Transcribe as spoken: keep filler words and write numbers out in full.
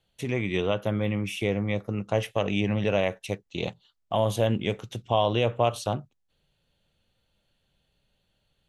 ile gidiyor. Zaten benim iş yerim yakın, kaç para, yirmi lira yakacak diye. Ama sen yakıtı pahalı yaparsan